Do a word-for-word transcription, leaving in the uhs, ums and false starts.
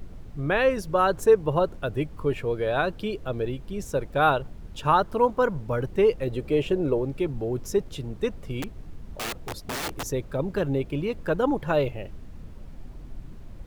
मैं इस बात से बहुत अधिक खुश हो गया कि अमेरिकी सरकार छात्रों पर बढ़ते एजुकेशन लोन के बोझ से चिंतित थी और उसने इसे कम करने के लिए कदम उठाए हैं।